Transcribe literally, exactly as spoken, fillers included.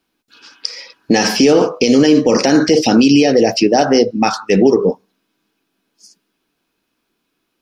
Nació en una importante familia de la ciudad de Magdeburgo.